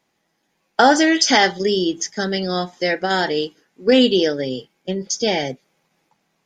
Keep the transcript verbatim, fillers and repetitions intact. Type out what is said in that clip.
Others have leads coming off their body radially instead.